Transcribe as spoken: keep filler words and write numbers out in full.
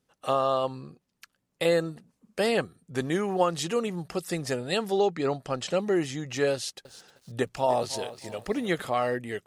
Um, and bam, the new ones, you don't even put things in an envelope. You don't punch numbers. You just deposit. You know, put in your card, your